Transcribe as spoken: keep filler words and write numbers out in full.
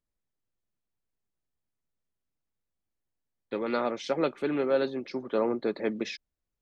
طب انا هرشح لك فيلم بقى لازم تشوفه طالما انت بتحب الشغل.